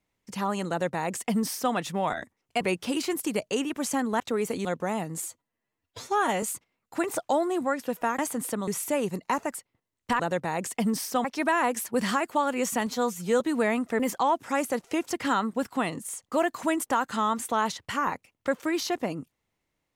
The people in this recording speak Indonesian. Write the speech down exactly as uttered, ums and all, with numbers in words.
Italian leather bags, and so much more. And vacations to eighty percent less at your brands. Plus, Quince only works with fast and similar safe and ethics leather bags, and so pack your bags with high-quality essentials you'll be wearing for is all priced at fit to come with Quince. Go to quince.com slash pack for free shipping.